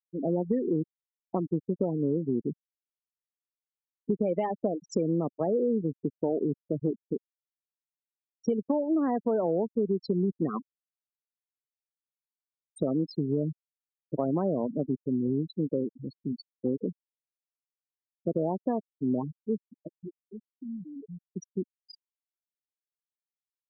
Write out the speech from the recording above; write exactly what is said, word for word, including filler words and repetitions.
og jeg ved ikke, om du kan gøre noget ved det. Du kan i hvert fald sende mig brevet, hvis du får et der helst. Telefonen har jeg fået overflyttet til mit navn. Sommetider drømmer jeg om, at vi kan mødes en dag og spise brygge. For det er så mærkeligt, at vi ikke kan mødes.